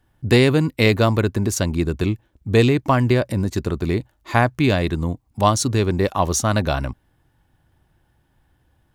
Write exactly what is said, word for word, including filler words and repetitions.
ദേവൻ ഏകാംബരത്തിന്റെ സംഗീതത്തിൽ ബലെ പാണ്ഡ്യ എന്ന ചിത്രത്തിലെ 'ഹാപ്പി' ആയിരുന്നു വാസുദേവന്റെ അവസാന ഗാനം.